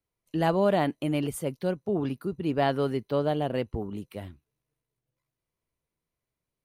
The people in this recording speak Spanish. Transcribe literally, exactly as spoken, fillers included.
Laboran en el sector público y privado de toda la República.